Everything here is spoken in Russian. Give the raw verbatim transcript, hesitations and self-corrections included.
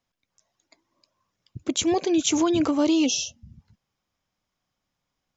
почему ты ничего не говоришь